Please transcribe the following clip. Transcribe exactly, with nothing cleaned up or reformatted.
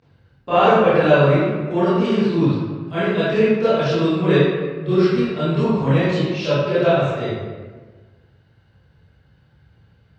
पारपटलावरील कोणतीही सूज आणि अतिरिक्त अश्रूंमुळे दृष्टी अंधुक होण्याची शक्यता असते.